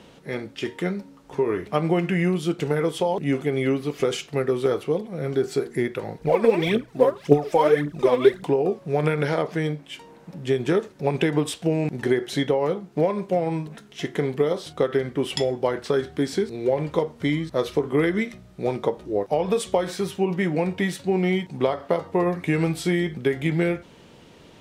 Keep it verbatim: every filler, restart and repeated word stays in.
and chicken curry. I'm going to use the tomato sauce. You can use the fresh tomatoes as well, and it's a eight ounce. One onion, about four five garlic clove, one and a half inch ginger, one tablespoon grapeseed oil, one pound chicken breast cut into small bite-sized pieces, one cup peas. As for gravy, one cup water. All the spices will be one teaspoon each: black pepper, cumin seed, degi mirch,